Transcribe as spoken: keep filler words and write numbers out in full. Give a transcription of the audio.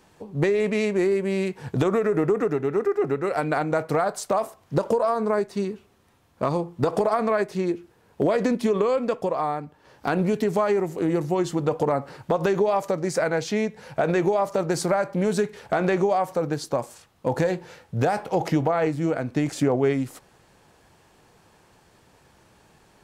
baby, baby, and, and that rat stuff. The Quran right here. The Quran right here. Why didn't you learn the Quran and beautify your, your voice with the Quran? But they go after this anashid, and they go after this rat music, and they go after this stuff. Okay? That occupies you and takes you away